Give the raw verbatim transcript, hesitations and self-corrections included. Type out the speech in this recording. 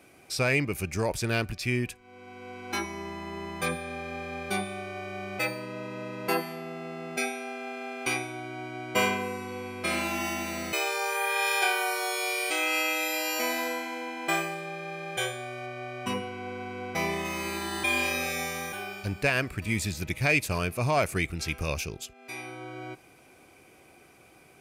Same but for drops in amplitude. And damp reduces the decay time for higher frequency partials.